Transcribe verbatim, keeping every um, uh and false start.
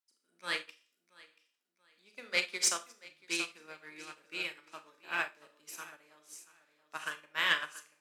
like, like, like you can make yourself be whoever you want to be in a public eye, but be somebody else behind a mask.